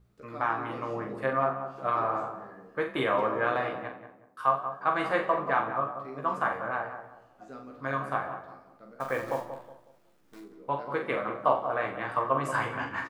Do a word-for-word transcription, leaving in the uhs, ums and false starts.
เป็นบางเมนูอย่างเช่นว่าเอ่อก๋วยเตี๋ยวหรืออะไรอย่างเงี้ยเขาถ้าไม่ใช่ต้มยำก็ไม่ต้องใส่ก็ได้ไม่ต้องใส่ถ้าเป็นพวกพวกก๋วยเตี๋ยวน้ำตกอะไรอย่างเงี้ยเขาก็ไม่ใส่กันนะ